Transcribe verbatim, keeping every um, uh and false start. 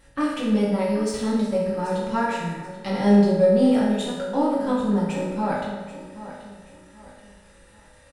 After midnight it was time to think of our departure, and M. de Bernis undertook all the complimentary part.